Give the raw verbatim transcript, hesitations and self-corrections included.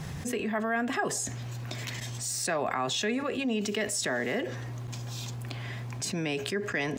that you have around the house. So I'll show you what you need to get started to make your prints